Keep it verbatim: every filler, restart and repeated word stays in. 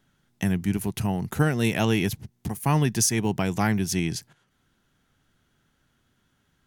and a beautiful tone. Currently, Ellie is profoundly disabled by Lyme disease.